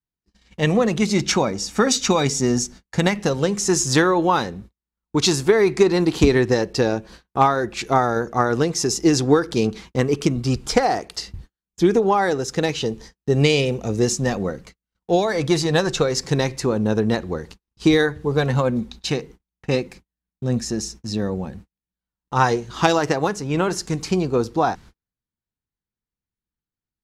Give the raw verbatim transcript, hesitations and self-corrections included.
And one, it gives you a choice. First choice is connect to Linksys zero one, which is a very good indicator that uh, our, our, our Linksys is working, and it can detect through the wireless connection the name of this network. Or it gives you another choice, connect to another network. Here, we're going to go ahead and pick Linksys zero one. I highlight that once, and you notice the continue goes black.